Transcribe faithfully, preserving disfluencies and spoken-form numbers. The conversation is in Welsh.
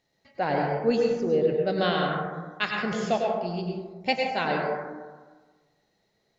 gweithwyr fy mam ac yn llogi pethau.